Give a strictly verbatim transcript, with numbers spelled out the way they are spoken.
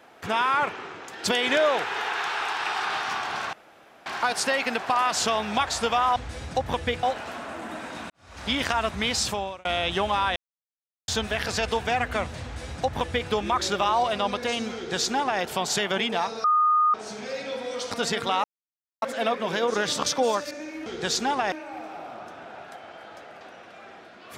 Naar twee nul. Uitstekende paas van Max de Waal. Opgepikt. Hier gaat het mis voor uh, Jong Ajax. Weggezet door Werker. Opgepikt door Max de Waal. En dan meteen de snelheid van Severina. Achter zich laat. En ook nog heel rustig scoort. De snelheid.